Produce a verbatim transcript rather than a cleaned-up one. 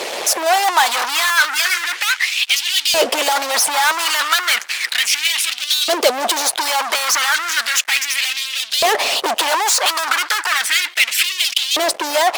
La mayoría de Europa. Es verdad que, que la Universidad Miguel Hernández recibe afortunadamente muchos estudiantes Erasmus de otros países de la Unión Europea y queremos en concreto conocer el perfil del que viene a estudiar